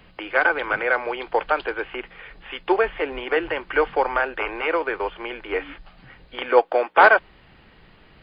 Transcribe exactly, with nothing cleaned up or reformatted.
ligara de manera muy importante. Es decir, si tú ves el nivel de empleo formal de enero de dos mil diez y lo comparas